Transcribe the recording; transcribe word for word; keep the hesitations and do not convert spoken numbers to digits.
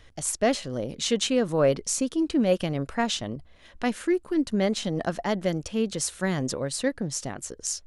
Especially should she avoid seeking to make an impression by frequent mention of advantageous friends or circumstances.